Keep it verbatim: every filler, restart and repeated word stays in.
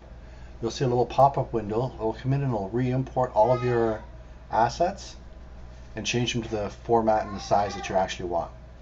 You'll see a little pop-up window. It'll come in and it'll re-import all of your assets and change them to the format and the size that you actually want.